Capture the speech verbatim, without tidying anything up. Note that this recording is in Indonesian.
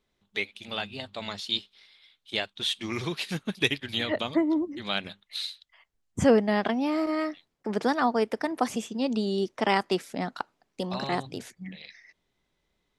backing lagi atau masih hiatus dulu gitu dari dunia bank? Gimana? Sebenarnya kebetulan aku itu kan posisinya di kreatif ya Kak, tim Oh, kreatifnya. oke.